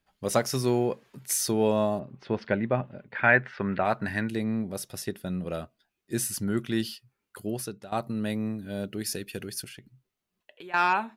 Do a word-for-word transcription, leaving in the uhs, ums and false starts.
Was sagst du so zur, zur Skalierbarkeit, zum Datenhandling? Was passiert, wenn, oder ist es möglich, große Datenmengen äh, durch Zapier durchzuschicken? Ja,